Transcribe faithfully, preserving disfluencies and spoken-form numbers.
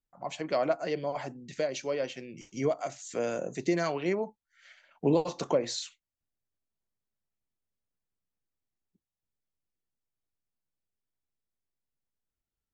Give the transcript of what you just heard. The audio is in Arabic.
ما اعرفش هيرجع ولا لا، يا اما واحد دفاعي شويه عشان يوقف آه، فيتينا وغيره، والضغط كويس.